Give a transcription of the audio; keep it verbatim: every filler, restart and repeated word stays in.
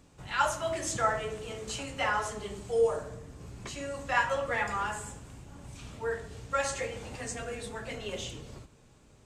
Outspoken started in two thousand four. Two fat little grandmas were frustrated because nobody was working the issue.